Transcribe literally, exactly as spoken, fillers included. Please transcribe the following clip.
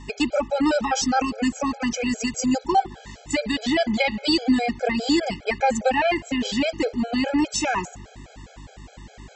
який пропонує ваш Народний фронт на чолі з Яценюком, це бюджет для бідної країни, яка збирається жити у мирний час.